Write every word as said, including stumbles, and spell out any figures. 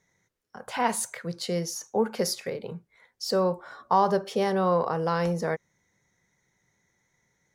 uh, task, which is orchestrating. So all the piano uh, lines are